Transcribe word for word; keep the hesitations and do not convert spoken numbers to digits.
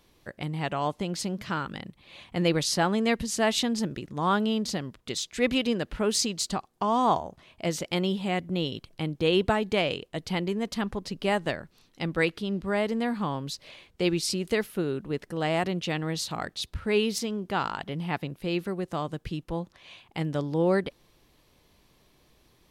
and had all things in common. And they were selling their possessions and belongings and distributing the proceeds to all as any had need. And day by day, attending the temple together and breaking bread in their homes, they received their food with glad and generous hearts, praising God and having favor with all the people. And the Lord